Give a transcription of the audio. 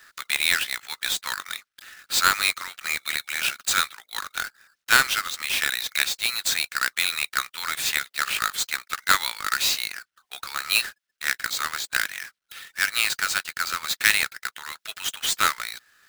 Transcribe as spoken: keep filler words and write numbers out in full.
побережье в обе стороны. Самые крупные были ближе к центру города. Там же размещались гостиницы и корабельные конторы всех держав, с кем торговала Россия. Около них и оказалась Дарья. Вернее сказать, оказалась карета, которую попусту встала